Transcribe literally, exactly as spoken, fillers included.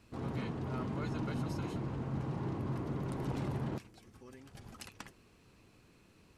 Okay, um, where's the petrol station? It's recording.